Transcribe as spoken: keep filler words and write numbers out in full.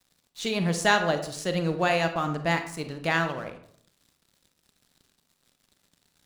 She and her satellites are sitting away up on the back seat of the gallery.